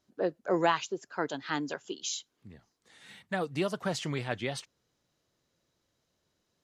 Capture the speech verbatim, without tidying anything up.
a, a rash that's occurred on hands or feet. Yeah. Now, the other question we had yesterday